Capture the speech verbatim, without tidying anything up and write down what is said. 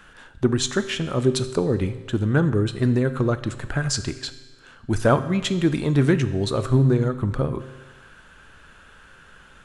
the restriction of its authority to the members in their collective capacities, without reaching to the individuals of whom they are composed.